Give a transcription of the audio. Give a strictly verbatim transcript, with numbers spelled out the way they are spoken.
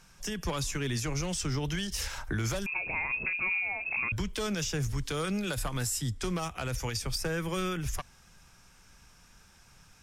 Pour assurer les urgences aujourd'hui, le Val Boutonne à Chef-Boutonne, la pharmacie Thomas à La Forêt-sur-Sèvre, le